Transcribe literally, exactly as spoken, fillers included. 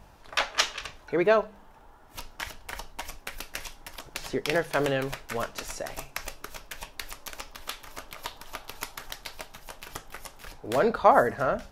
Here we go. What does your inner feminine want to say? One card, huh?